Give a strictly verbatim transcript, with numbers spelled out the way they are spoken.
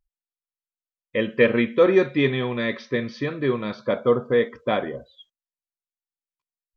El territorio tiene una extensión de unas catorce hectáreas.